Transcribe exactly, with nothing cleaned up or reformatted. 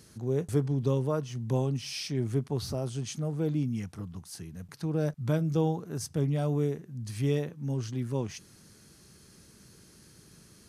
wybudować bądź wyposażyć nowe linie produkcyjne, które będą spełniały dwie możliwości.